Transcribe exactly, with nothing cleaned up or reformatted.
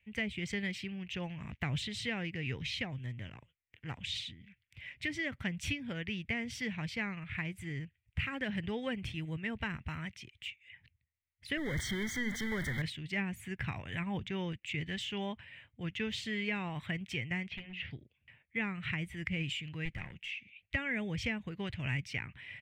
在学生的心目中啊，导师是要一个有效能的老老师，就是很亲和力，但是好像孩子他的很多问题我没有办法帮他解决。所以我其实是经过整个暑假思考，然后我就觉得说我就是要很简单清楚，让孩子可以循规蹈矩。当然我现在回过头来讲，